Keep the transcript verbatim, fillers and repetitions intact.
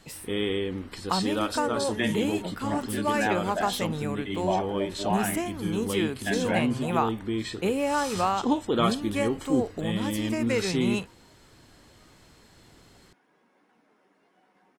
アメリカのレイ・カーツワイル博士によると、にせんにじゅうきゅうねんには エーアイ は人間と同じレベルに